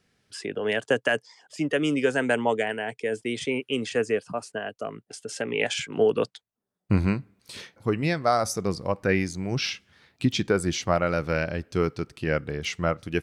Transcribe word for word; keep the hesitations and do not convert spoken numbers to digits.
szédom, érted? Tehát szinte mindig az ember magánál kezd, és én, én is ezért használtam ezt a személyes módot. Uh-huh. Hogy milyen választod az ateizmus, kicsit ez is már eleve egy töltött kérdés, mert ugye